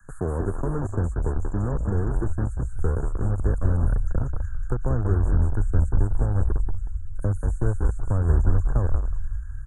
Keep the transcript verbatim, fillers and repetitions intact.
For the common sensitives do not know the senses first and of their own nature, but by reason of the sensible qualities, as surfaced by reason of colour.